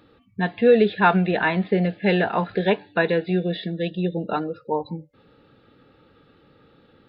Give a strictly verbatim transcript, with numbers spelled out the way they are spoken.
Natürlich haben wir einzelne Fälle auch direkt bei der syrischen Regierung angesprochen.